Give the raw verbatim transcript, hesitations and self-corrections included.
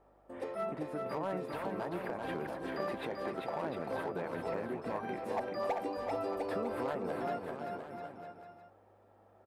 It is advised for manufacturers to check the requirements for their intended market. To Vineland.